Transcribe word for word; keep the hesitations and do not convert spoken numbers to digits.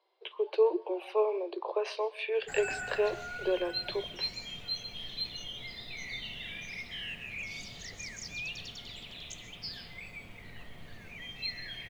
Les trotteaux en forme de croissant furent extraits de la tourbe.